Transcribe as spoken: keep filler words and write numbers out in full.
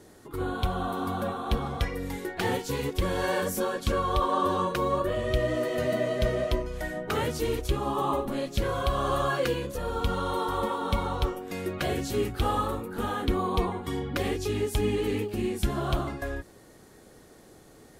Echikankano nechizikiza